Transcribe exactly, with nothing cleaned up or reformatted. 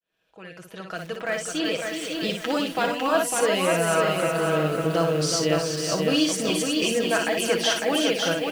Школьника Стрелка допросили, и по информации, которую удалось выяснить, именно отец школьника